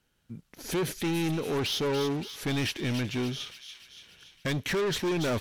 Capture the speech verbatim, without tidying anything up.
fifteen or so finished images, and curiously enough,